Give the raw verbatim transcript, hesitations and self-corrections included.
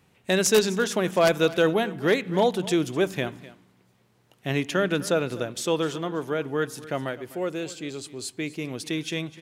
And it says in verse twenty-five that there went great multitudes with him. And he turned and said unto them. So there's a number of red words that come right before this. Jesus was speaking, was teaching.